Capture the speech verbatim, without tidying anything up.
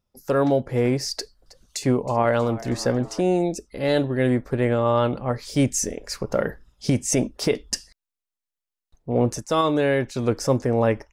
thermal paste to our L M three seventeens, and we're going to be putting on our heat sinks with our heatsink kit. Once it's on there, it should look something like